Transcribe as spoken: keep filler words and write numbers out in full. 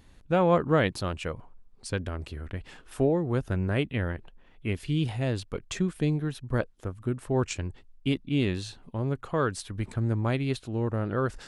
"Thou art right, Sancho," said Don Quixote, "for with a knight-errant, if he has but two fingers' breadth of good fortune, it is on the cards to become the mightiest lord on earth.